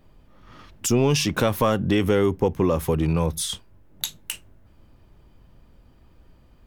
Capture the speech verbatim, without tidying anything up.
Tuwon shinkafa dey very popular for the north.